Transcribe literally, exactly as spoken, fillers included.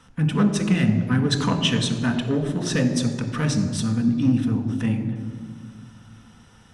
And once again I was conscious of that awful sense of the presence of an evil thing.